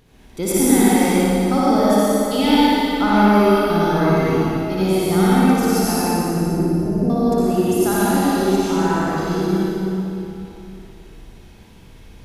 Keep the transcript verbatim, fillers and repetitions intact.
disconnected, hopeless, and utterly unworthy. It is downright disrespectful to leave such a huge part of the